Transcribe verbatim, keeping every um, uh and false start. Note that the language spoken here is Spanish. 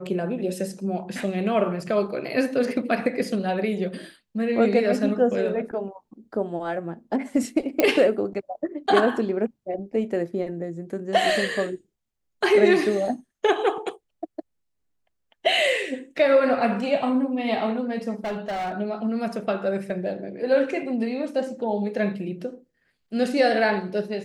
aquí la Biblia, o sea, es como, son enormes, ¿qué hago con esto? Es que parece que es un ladrillo. Madre Porque mía, o sea, no México puedo. sirve como, como arma. Sí, o sea, como que llevas tu libro gigante y te defiendes. Entonces es un hobby. Ay, Dios. Reditúa. Que bueno, aquí aún no me, aún no me ha hecho falta, no me, aún no me ha hecho falta defenderme. Lo es que donde vivo está así como muy tranquilito. No es ciudad grande, entonces